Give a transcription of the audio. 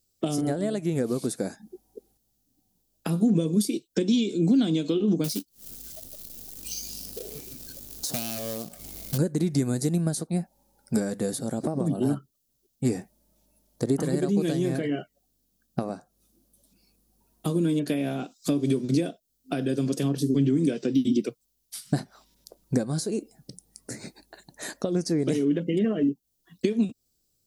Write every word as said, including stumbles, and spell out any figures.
Sinyalnya uh, lagi nggak bagus kah? Aku bagus sih. Tadi gue nanya ke lu bukan sih? Soal enggak, tadi diam aja nih masuknya. Nggak ada suara apa-apa oh, malah. Iya. Yeah. Tadi terakhir aku, aku tanya kayak, apa? Aku nanya kayak kalau ke Jogja ada tempat yang harus dikunjungi nggak tadi gitu? Nah, nggak masuk. Kok lucu ini? Oh, ya udah kayaknya lagi. Ya,